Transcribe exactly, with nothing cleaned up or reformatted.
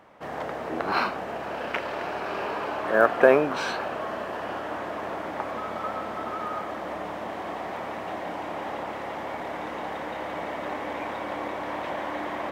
Air things.